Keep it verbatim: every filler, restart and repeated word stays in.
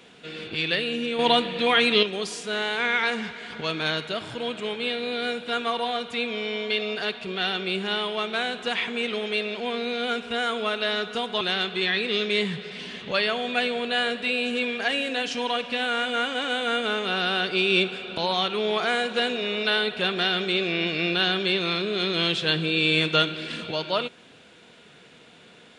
إليه يرد علم الساعة وما تخرج من ثمرات من أكمامها وما تحمل من أنثى ولا تضع بعلمه ويوم يناديهم أين شركائي قالوا آذنا كما منا من شهيد وضل